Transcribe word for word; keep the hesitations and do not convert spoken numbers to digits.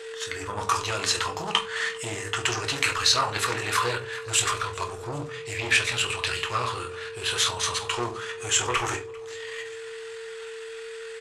C'est des moments cordiaux, cette rencontre, et tout toujours est-il qu'après ça, en effet, les frères ne se fréquentent pas beaucoup, et vivent chacun sur son territoire, euh, sans, sans, sans trop euh, se retrouver.